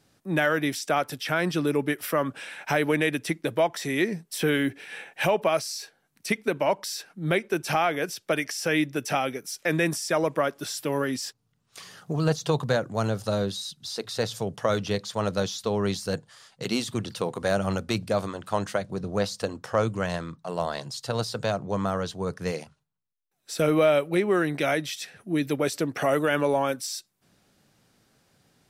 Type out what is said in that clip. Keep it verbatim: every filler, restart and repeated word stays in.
narratives start to change a little bit from, hey, we need to tick the box here, to help us tick the box, meet the targets, but exceed the targets, and then celebrate the stories. Well, let's talk about one of those successful projects, one of those stories that it is good to talk about on a big government contract with the Western Program Alliance. Tell us about Woomera's work there. So uh, we were engaged with the Western Program Alliance